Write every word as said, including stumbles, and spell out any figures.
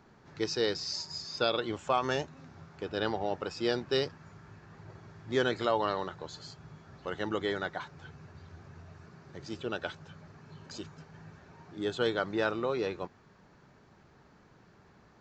que ese ser infame que tenemos como presidente dio en el clavo con algunas cosas. Por ejemplo, que hay una casta. Existe una casta. Existe. Y eso hay que cambiarlo y hay que